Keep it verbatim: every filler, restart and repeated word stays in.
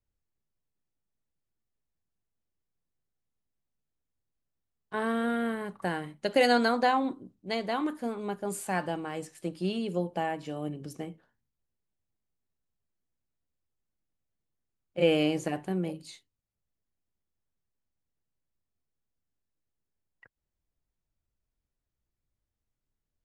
Ah, tá. Então, querendo ou não, dá um, né, dá uma, can- uma cansada a mais, que você tem que ir e voltar de ônibus, né? É, exatamente.